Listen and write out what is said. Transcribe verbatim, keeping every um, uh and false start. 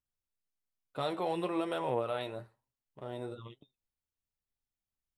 Kanka Onur'la Memo var aynı. Aynı devam.